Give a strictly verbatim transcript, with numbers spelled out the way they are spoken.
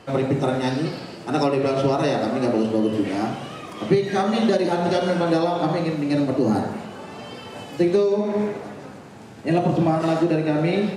Paling pintar nyanyi, karena kalau dibilang suara ya kami nggak bagus-bagus juga. Tapi kami dari hati kami memang dalam, kami ingin ingin sama Tuhan. Untuk itu, inilah persembahan lagu dari kami.